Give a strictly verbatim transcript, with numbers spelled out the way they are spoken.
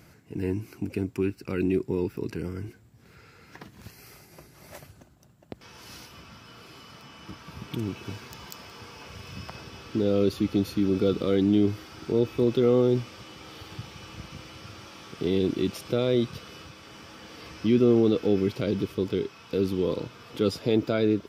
and then we can put our new oil filter on. Okay. Now, as you can see, we got our new oil filter on, and it's tight. You don't want to over tight the filter as well, just hand tight it